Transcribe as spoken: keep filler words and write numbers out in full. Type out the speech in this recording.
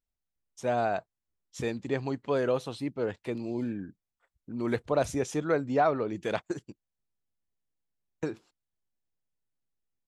O sea, Sentry es muy poderoso, sí, pero es que Null, Null es por así decirlo el diablo, literal.